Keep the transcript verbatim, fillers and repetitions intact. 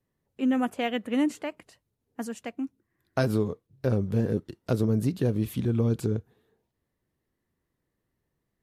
in der Materie drinnen steckt, also stecken? Also, äh, also man sieht ja, wie viele Leute